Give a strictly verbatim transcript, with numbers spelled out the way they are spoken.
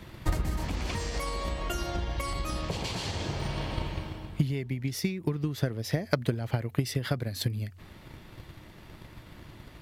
ये BBC Urdu service है। अब्दुल्ला फारूकी से खबरें सुनिए।